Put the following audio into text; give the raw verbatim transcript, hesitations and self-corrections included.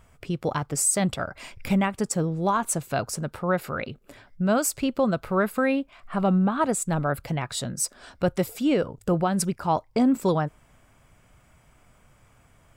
people at the center, connected to lots of folks in the periphery. Most people in the periphery have a modest number of connections, but the few, the ones we call influence,